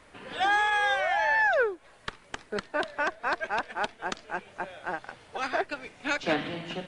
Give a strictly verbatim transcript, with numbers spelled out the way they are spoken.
Well, how come, how come, Championship